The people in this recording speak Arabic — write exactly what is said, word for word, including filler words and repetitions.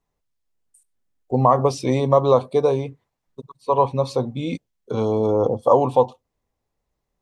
يكون معاك بس ايه مبلغ كده ايه تقدر تتصرف نفسك بيه آه، في اول فتره.